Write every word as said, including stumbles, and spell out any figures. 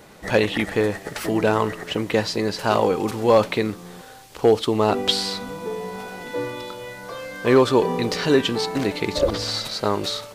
Panicube here and fall down, which I'm guessing is how it would work in Portal maps. And you also got intelligence indicators. Sounds